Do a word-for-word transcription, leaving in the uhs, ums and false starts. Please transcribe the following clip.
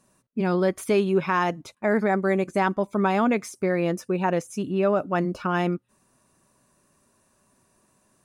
You know, let's say you had, I remember an example from my own experience. We had a C E O at one time